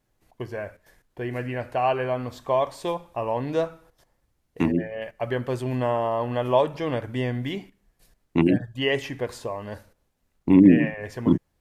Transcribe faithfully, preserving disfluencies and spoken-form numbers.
cos'è? Prima di Natale l'anno scorso a Londra. Mhm, E abbiamo preso una- un alloggio, un Airbnb, mhm, per dieci persone. mhm, E siamo mhm.